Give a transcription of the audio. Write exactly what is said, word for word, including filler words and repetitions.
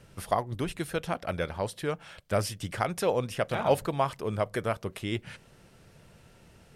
Befragung durchgeführt hat an der Haustür, dass ich die kannte und ich habe dann ja. aufgemacht und habe gedacht, okay,